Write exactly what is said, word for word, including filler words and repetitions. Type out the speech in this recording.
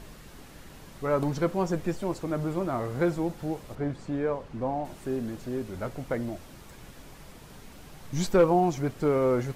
Voilà, donc je réponds à cette question, est-ce qu'on a besoin d'un réseau pour réussir dans ces métiers de l'accompagnement? Juste avant, je vais te, je vais